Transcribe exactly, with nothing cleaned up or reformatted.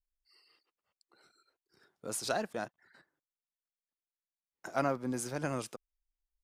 بس مش عارف يعني. انا بالنسبه لي انا